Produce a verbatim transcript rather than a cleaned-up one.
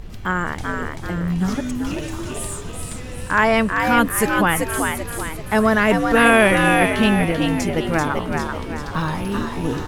I, I am not chaos. I am consequence. consequence. And when I, and when burn, I burn your kingdom, kingdom into the ground, I will